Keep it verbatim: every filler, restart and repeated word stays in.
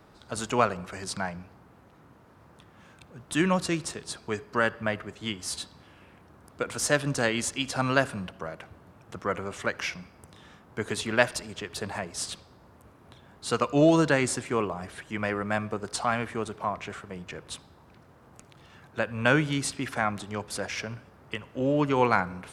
as a dwelling for his name. Do not eat it with bread made with yeast, but for seven days eat unleavened bread, the bread of affliction, because you left Egypt in haste, so that all the days of your life you may remember the time of your departure from Egypt. Let no yeast be found in your possession in all your land